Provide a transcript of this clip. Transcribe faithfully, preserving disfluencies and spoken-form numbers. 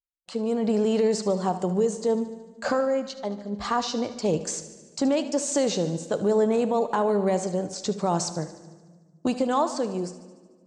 Community leaders will have the wisdom, courage, and compassion it takes to make decisions that will enable our residents to prosper. We can also use